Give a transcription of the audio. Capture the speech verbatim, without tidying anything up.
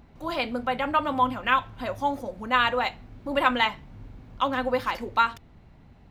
กูเห็นมึงไปด้อมๆมองๆแถวหน้าแถวห้องโถงหัวหน้าด้วยมึงไปทำอะไรเอางานกูไปขายถูกปะ